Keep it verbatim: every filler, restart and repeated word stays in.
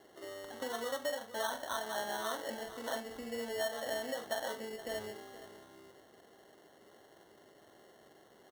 put a little bit of blush on my mouth, and this is, I'm just using the other end of that, I think it's going to